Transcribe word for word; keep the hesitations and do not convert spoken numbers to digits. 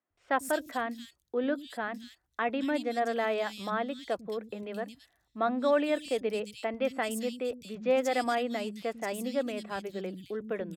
സഫർ ഖാൻ, ഉലുഗ് ഖാൻ, അടിമ ജനറലായ മാലിക് കഫൂർ എന്നിവർ മംഗോളിയർക്കെതിരെ തന്റെ സൈന്യത്തെ വിജയകരമായി നയിച്ച സൈനിക മേധാവികളിൽ ഉൾപ്പെടുന്നു.